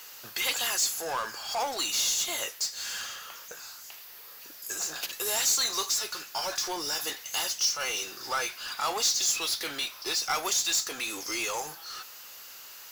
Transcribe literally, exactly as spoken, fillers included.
Big ass form. Holy shit. It actually looks like an R two eleven F train. Like, I wish this was gonna be this. I wish this could be real.